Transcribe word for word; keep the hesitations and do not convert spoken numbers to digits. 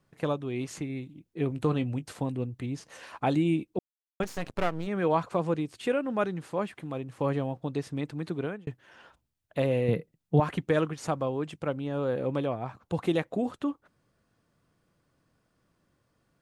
aquela do Ace, eu me tornei muito fã do One Piece. Ali, antes, né, que pra mim é meu arco favorito, tirando o Marineford, porque o Marineford é um acontecimento muito grande, é, o Arquipélago de Sabaody, pra mim, é, é o melhor arco, porque ele é curto,